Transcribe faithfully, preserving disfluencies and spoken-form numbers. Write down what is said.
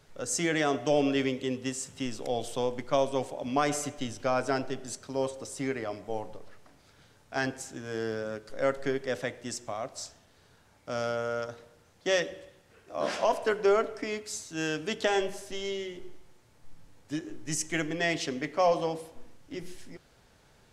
uh, Syrian Dome living in these cities also, because of my cities. Gaziantep is close to the Syrian border. And uh, earthquake affect these parts. Uh, yeah, after the earthquakes, uh, we can see the discrimination because of if you